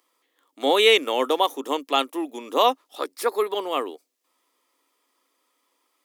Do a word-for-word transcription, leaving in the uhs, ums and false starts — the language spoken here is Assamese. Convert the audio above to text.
মই এই নৰ্দমা শোধন প্লাণ্টটোৰ গোন্ধ সহ্য কৰিব নোৱাৰো।